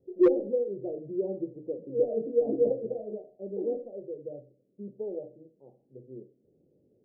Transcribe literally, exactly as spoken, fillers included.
Yeah, yeah, it's like beyond difficult. Yeah, yeah, yeah, yeah, yeah. And the worst part is that there's people walking up the hill.